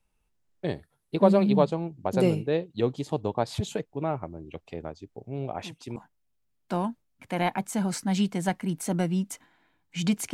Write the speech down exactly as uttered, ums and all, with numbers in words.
예. 이 과정, 이 음, 과정 네. 맞았는데 여기서 너가 실수했구나 하면 이렇게 해가지고 음, 아쉽지만 To, které ať se ho snažíte zakrýt sebe víc, vždycky